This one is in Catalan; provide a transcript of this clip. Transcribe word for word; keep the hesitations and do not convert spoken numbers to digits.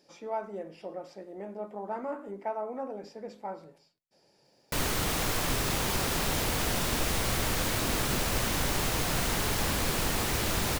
informació adient sobre el seguiment del programa en cada una de les seves fases.